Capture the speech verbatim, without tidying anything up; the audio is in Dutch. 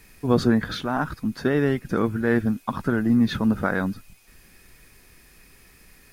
was erin geslaagd om twee weken te overleven achter de linies van de vijand.